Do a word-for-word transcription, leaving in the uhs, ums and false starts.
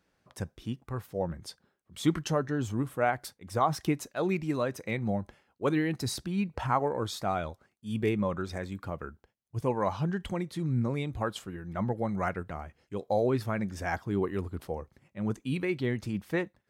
to peak performance. From superchargers, roof racks, exhaust kits, L E D lights, and more, whether you're into speed, power, or style, eBay Motors has you covered. With over one hundred twenty-two million parts for your number one ride or die, you'll always find exactly what you're looking for. And with eBay Guaranteed Fit,